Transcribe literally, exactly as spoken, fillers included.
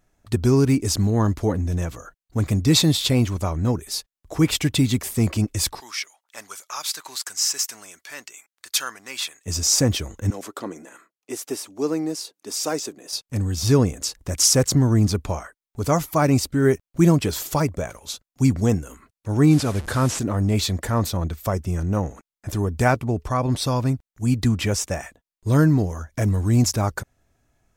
Stability is more important than ever. When conditions change without notice, quick strategic thinking is crucial. And with obstacles consistently impending, determination is essential in overcoming them. It's this willingness, decisiveness, and resilience that sets Marines apart. With our fighting spirit, we don't just fight battles, we win them. Marines are the constant our nation counts on to fight the unknown. And through adaptable problem solving, we do just that. Learn more at marines dot com.